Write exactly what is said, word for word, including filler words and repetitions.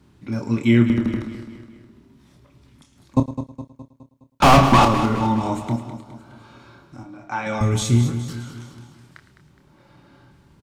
little ear pop monitor on off button and an I R receiver.